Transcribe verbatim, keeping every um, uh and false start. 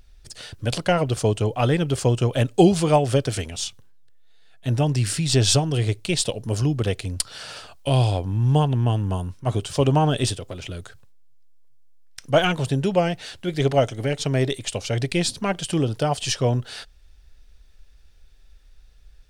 Met elkaar op de foto, alleen op de foto en overal vette vingers. En dan die vieze zanderige kisten op mijn vloerbedekking. Oh, man, man, man. Maar goed, voor de mannen is het ook wel eens leuk. Bij aankomst in Dubai doe ik de gebruikelijke werkzaamheden. Ik stofzuig de kist, maak de stoelen en de tafeltjes schoon.